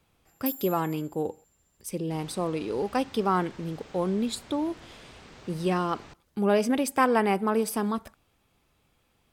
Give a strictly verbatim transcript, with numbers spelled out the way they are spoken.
kaikki vaan niinku silleen soljuu, kaikki vaan niinku onnistuu. Ja mulla oli esimerkiksi tällainen, että mä olin jossain matkalla